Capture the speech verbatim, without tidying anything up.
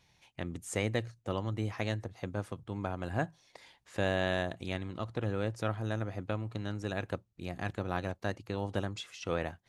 يعني بتساعدك طالما دي حاجة انت بتحبها فبتقوم بعملها. ف يعني من اكتر الهوايات صراحة اللي انا بحبها ممكن انزل اركب، يعني اركب العجلة بتاعتي كده وافضل امشي في الشوارع.